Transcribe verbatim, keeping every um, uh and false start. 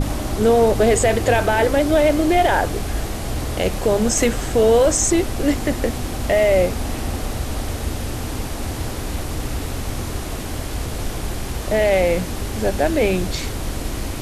não recebe trabalho, mas não é remunerado. É como se fosse. É, é, exatamente.